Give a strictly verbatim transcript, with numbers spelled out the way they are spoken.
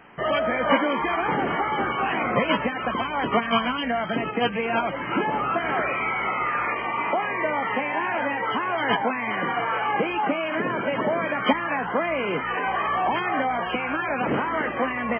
He's got the power slam on Orndorff, and it should be out. Orndorff came out of that power slam. He came out before the count of three. Orndorff came out of the power slam.